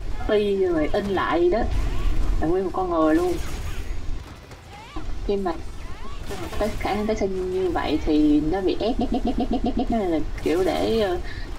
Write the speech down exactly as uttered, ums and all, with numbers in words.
y rồi in lại đó là nguyên một con người luôn. Khi mà tới khả năng tái sinh như vậy thì nó bị ép ép ép ép ép ép ép nó là kiểu để